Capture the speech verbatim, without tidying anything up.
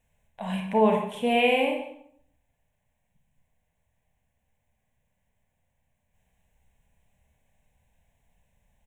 Ay, ¿por qué?